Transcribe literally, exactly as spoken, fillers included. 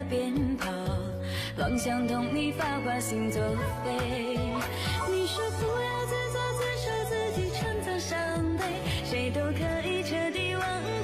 鞭炮，妄想同你发花心作废。你说不要自作自受，自己常常伤悲，谁都可以彻底忘